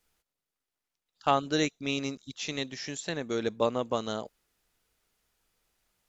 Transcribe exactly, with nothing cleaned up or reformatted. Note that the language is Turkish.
Tandır ekmeğinin içine düşünsene böyle bana bana